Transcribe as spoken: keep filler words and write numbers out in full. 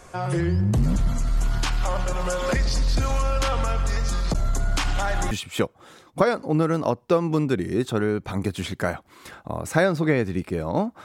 주십시오. 과연 오늘은 어떤 분들이 저를 반겨주실까요? 어, 사연 소개해드릴게요.